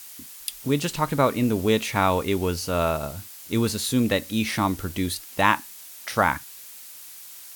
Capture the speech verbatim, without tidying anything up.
we just talked about in The Witch how it was uh, it was assumed that Esham produced that track.